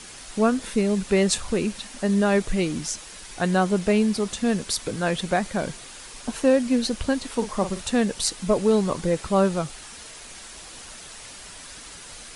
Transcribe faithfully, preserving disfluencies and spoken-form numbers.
One field bears wheat and no peas, another beans or turnips but no tobacco. A third gives a plentiful crop of turnips but will not bear clover.